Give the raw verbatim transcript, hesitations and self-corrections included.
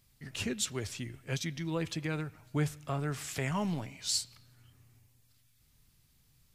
your kids with you as you do life together with other families.